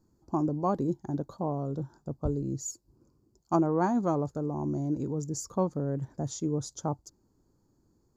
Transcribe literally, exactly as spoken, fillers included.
upon the body and called the police. On arrival of the lawmen, it was discovered that she was chopped